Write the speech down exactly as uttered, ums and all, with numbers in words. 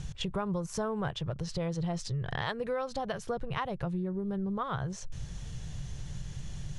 She grumbled so much about the stairs at Heston, and the girls had that sloping attic over your room and Mamma's.